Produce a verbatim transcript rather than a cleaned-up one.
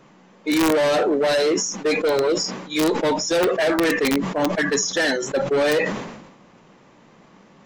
You are wise because you observe everything from a distance, the boy.